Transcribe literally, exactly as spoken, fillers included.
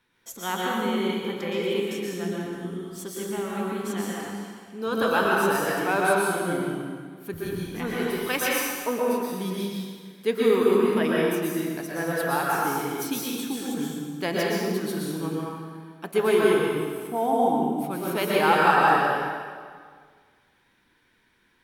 straffet med et par dage fængsel eller noget, så det var jo ikke særligt. Noget, der var noget særligt, var jo sådan, fordi sådan et frisk, ungt lige, det kunne jo indbringe til, altså hvad der svarer til ti tusind danske fuldtidskroner. Og det var jo formue for en fattig arbejder.